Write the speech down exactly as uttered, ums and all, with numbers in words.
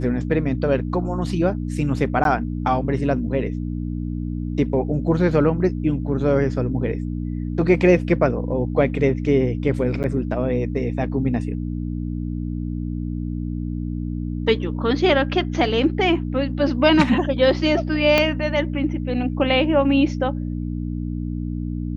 hacer un experimento a ver cómo nos iba si nos separaban a hombres y las mujeres. Tipo, un curso de solo hombres y un curso de solo mujeres. ¿Tú qué crees que pasó? ¿O cuál crees que, que fue el resultado de, de esa combinación? Pues yo considero que excelente. Pues, pues bueno, porque yo sí estudié desde el principio en un colegio mixto